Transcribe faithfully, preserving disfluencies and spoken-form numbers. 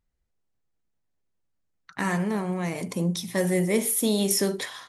Ah, não, é, tem que fazer exercício.